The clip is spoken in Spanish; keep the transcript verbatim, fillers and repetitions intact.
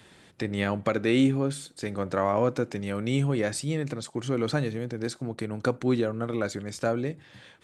Tenía un par de hijos, se encontraba otra, tenía un hijo y así en el transcurso de los años, ¿sí me entendés? Como que nunca pude llevar una relación estable